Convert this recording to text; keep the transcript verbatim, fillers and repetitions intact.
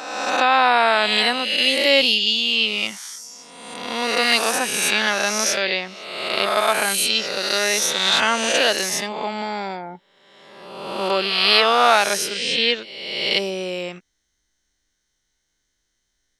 Ah, mirando Twitter y vi un montón de cosas que siguen hablando sobre el Papa Francisco, todo eso. Me llama mucho la atención cómo volvió a resurgir eh,